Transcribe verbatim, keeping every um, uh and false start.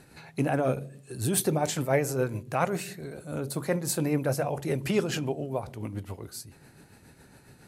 in einer systematischen Weise dadurch äh, zur Kenntnis zu nehmen, dass er auch die empirischen Beobachtungen mit berücksichtigt.